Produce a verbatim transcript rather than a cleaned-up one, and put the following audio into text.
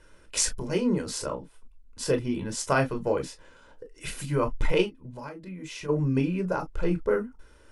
"Explain yourself," said he in a stifled voice. "If you are paid, why do you show me that paper?"